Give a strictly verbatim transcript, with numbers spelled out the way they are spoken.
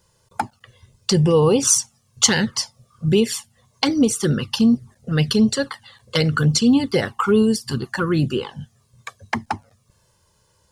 The boys, Chat, Biff, and Mister McKin- McKintock then continued their cruise to the Caribbean.